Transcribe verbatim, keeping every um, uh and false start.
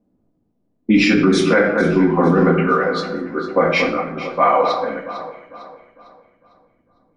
He should respect the blue perimeter as the reflection of his vows and exaltation.